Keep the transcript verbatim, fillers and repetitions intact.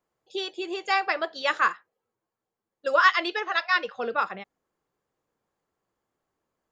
ที่ที่ที่แจ้งไปเมื่อกี้อะค่ะ หรือว่าอันนี้เป็นพนักงานอีกคนหรือเปล่าคะเนี่ย